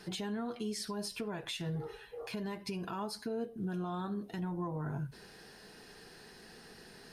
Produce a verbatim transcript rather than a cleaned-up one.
a general east-west direction connecting Osgood, Milan and Aurora.